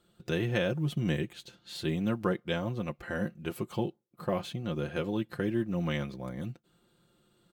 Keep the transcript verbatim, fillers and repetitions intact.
that they had was mixed, seeing their breakdowns and apparent difficult crossing of the heavily cratered no man's land.